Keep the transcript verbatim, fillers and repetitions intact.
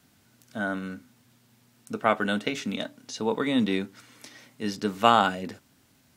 um, the proper notation yet. So what we're going to do is divide